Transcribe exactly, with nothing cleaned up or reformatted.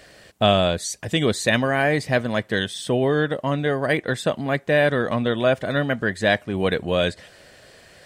uh, I think it was samurais having like their sword on their right or something like that, or on their left. I don't remember exactly what it was.